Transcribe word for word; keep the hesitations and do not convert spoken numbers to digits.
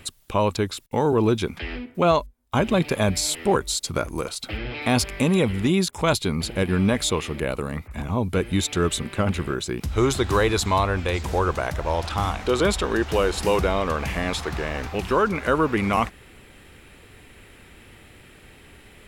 politics, or religion? Well, I'd like to add sports to that list. Ask any of these questions at your next social gathering, and I'll bet you stir up some controversy. Who's the greatest modern-day quarterback of all time? Does instant replay slow down or enhance the game? Will Jordan ever be knocked